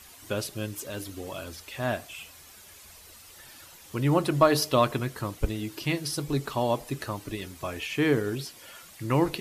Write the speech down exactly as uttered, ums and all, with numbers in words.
investments as well as cash. When you want to buy stock in a company, you can't simply call up the company and buy shares, nor can